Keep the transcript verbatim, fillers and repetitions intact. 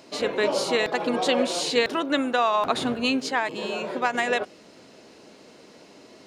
Być takim czymś trudnym do osiągnięcia i chyba najlepszym.